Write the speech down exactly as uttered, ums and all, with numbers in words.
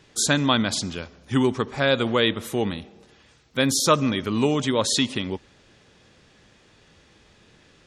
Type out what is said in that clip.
Send my messenger, who will prepare the way before me. Then suddenly the Lord you are seeking will